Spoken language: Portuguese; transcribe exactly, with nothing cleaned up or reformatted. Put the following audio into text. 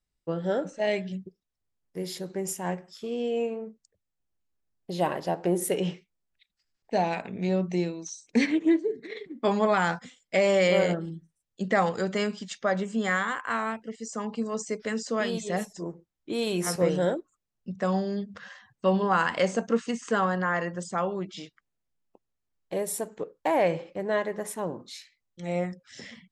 Aham. Consegue? Deixa eu pensar aqui. Já, já pensei. Tá, meu Deus. Vamos lá. É, Vamos. então, eu tenho que, tipo, adivinhar a profissão que você pensou aí, certo? Isso, Tá isso, bem. aham. Então, vamos lá. Essa profissão é na área da saúde? Essa, po- é, é na área da saúde. É.